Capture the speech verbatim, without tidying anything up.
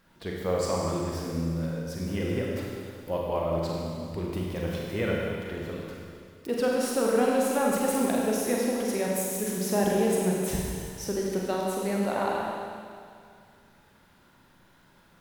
uttryck för samhället i sin, sin helhet och att bara liksom, politiken reflekterar det för tillfället. Jag tror att det är större än det svenska samhället. Jag är svårt att se att liksom, Sverige som ett så litet land som det ändå är.